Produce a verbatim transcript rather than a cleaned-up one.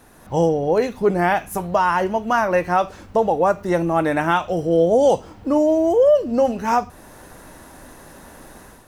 โอ้ยคุณฮะสบายมากๆเลยครับต้องบอกว่าเตียงนอนเนี่ยนะฮะโอ้โหนุ่มนุ่มครับ